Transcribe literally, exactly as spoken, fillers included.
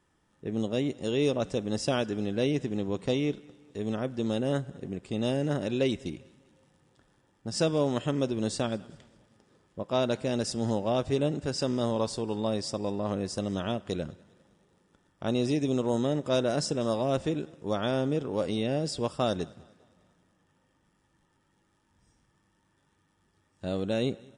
ابن غيرة بن سعد بن الليث بن بكير ابن عبد مناه ابن كنانة الليثي، نسبه محمد بن سعد، وقال كان اسمه غافلا فسماه رسول الله صلى الله عليه وسلم عاقلا. عن يزيد بن الرومان قال أسلم غافل وعامر وإياس وخالد، هؤلاء